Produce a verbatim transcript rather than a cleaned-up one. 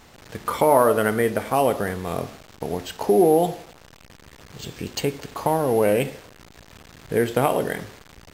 the car that I made the hologram of. But what's cool is if you take the car away, there's the hologram.